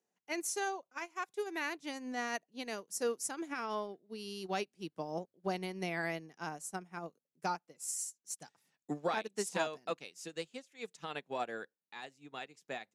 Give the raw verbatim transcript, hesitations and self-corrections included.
And so I have to imagine that, you know, so somehow we white people went in there and uh, somehow got this stuff. Right. How did this so, happen? Okay. So the history of tonic water, as you might expect,